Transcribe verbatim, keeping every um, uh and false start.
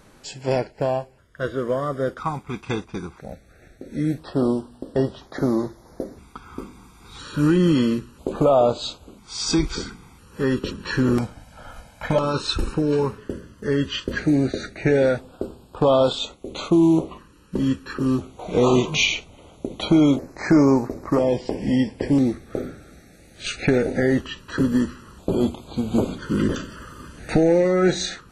vector has a rather complicated form. E two H two three plus six H two plus four H two squared plus two E two H two cubed plus E two squared H to the H to the three fourth